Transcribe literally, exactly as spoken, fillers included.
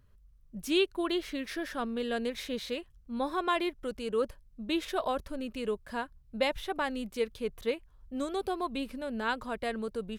জি কুড়ি শীর্ষ সম্মেলনের শেষে মহামারীর প্রতিরোধ, বিশ্ব অর্থনীতি রক্ষা, ব্যবসা বাণিজ্যের ক্ষেত্রে ন্যূনতম বিঘ্ন না ঘটার মতো